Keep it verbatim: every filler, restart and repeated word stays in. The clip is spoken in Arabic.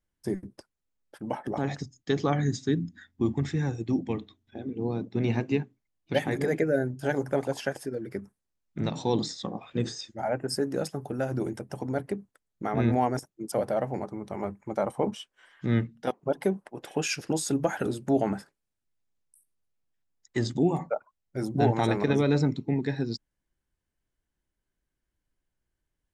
زيت في البحر تطلع الأحمر. رحلة تطلع رحلة صيد ويكون فيها هدوء برضه، فاهم؟ اللي هو الدنيا هادية، مفيش رحلة كده حاجة. كده، انت شكلك كده ما طلعتش رحلة صيد قبل كده. لا خالص الصراحة، نفسي. رحلات الصيد دي اصلا كلها هدوء. انت بتاخد مركب مع مم. مجموعة مثلا، سواء تعرفهم او ما ما- ما تعرفهمش. مم. تاخد مركب وتخش في نص البحر اسبوع مثلا. أسبوع؟ ده اسبوع انت على مثلا كده بقى قصدي. لازم تكون مجهز.